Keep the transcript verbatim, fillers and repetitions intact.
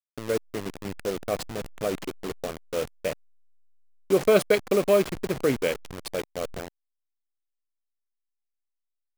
red team looking for the customer to place your qualifying first bet. Your first bet qualifies you for the free bet from the stake five pounds.